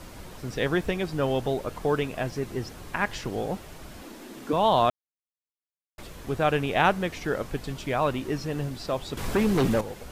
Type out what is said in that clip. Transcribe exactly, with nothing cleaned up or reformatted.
Since everything is knowable according as it is actual, God, without any admixture of potentiality, is in himself supremely knowable.